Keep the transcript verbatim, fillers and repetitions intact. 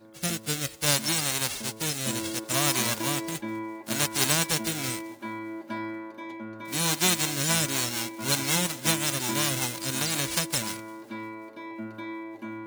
فأنتم محتاجون إلى السكون والاستقرار والراحة التي لا تتم بوجود النهار والنور. جعل الله الليل سكن